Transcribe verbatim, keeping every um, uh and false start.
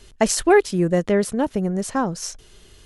I swear to you that there is nothing in this house.